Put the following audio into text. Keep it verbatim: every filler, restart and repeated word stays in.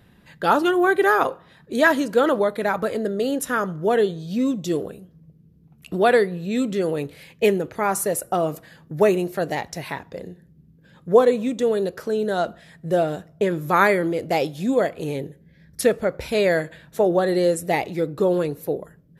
God's going to work it out. Yeah, he's going to work it out. But in the meantime, what are you doing? What are you doing in the process of waiting for that to happen? What are you doing to clean up the environment that you are in to prepare for what it is that you're going for?